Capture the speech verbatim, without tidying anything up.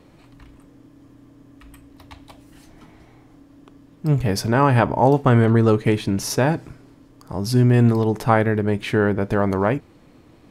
Okay, so now I have all of my memory locations set. I'll zoom in a little tighter to make sure that they're on the right.